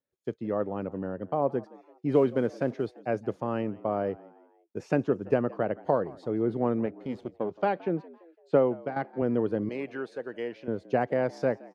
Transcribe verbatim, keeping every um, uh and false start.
fifty-yard line of American politics. He's always been a centrist as defined by the center of the Democratic Party. So he always wanted to make peace with both factions. So back when there was a major segregationist jackass sect